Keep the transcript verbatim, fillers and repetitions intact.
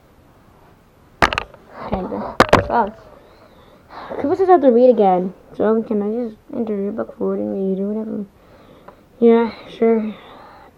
Kinda. Sucks. People just have to read again. So can I just enter your book forward and read or whatever? Yeah, sure.